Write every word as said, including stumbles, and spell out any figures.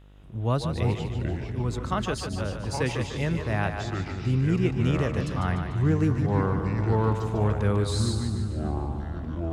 wasn't a, it was a conscious uh, decision in that the immediate need at the time really were, were for those